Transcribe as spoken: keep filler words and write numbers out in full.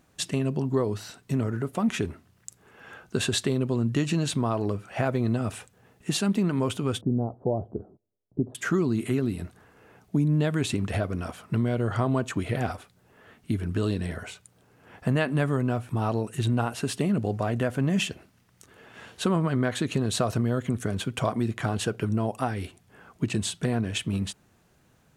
sustainable growth in order to function. The sustainable indigenous model of having enough is something that most of us do not foster. It's truly alien. We never seem to have enough, no matter how much we have, even billionaires. And that never enough model is not sustainable by definition. Some of my Mexican and South American friends have taught me the concept of no hay, which in Spanish means